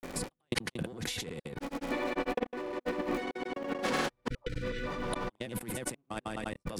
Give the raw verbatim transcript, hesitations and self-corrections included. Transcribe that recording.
Everything I